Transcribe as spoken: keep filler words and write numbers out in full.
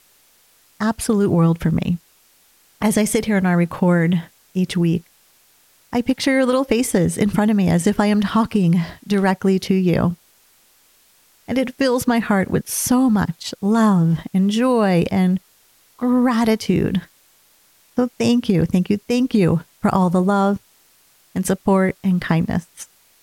absolute world for me. As I sit here and I record each week, I picture your little faces in front of me as if I am talking directly to you. And it fills my heart with so much love and joy and gratitude. So thank you, thank you, thank you for all the love and support and kindness.